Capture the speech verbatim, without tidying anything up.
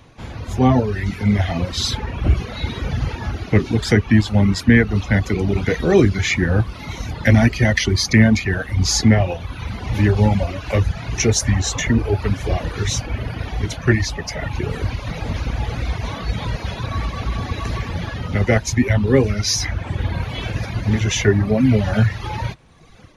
flowering in the house. But it looks like these ones may have been planted a little bit early this year, and I can actually stand here and smell the aroma of just these two open flowers. It's pretty spectacular. Now back to the amaryllis. Let me just show you one more.